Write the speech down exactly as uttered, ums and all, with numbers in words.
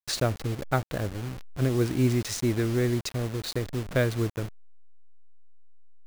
started after Evans, and it was easy to see the really terrible state of affairs with them.